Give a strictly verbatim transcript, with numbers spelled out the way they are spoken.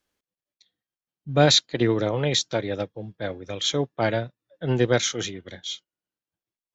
Va escriure una història de Pompeu i del seu pare en diversos llibres.